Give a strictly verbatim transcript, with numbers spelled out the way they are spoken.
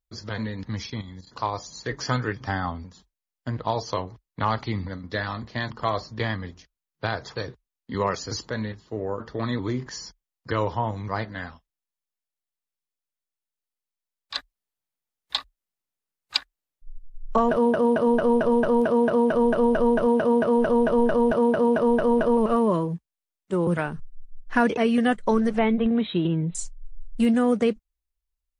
vending machines cost six hundred pounds. And also, knocking them down can cause damage. That's it. You are suspended for twenty weeks. Go home right now. Dora, how dare you not own the vending machines? You know they